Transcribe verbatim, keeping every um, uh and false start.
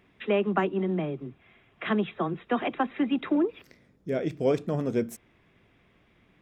Schlägen bei Ihnen melden. Kann ich sonst doch etwas für Sie tun? Ja, ich bräuchte noch ein Rezept.